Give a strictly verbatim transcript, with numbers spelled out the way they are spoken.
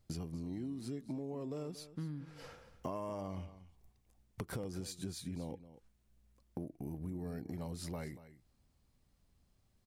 of music, more or less, mm. uh, because it's just, you know, we weren't, you know, it's like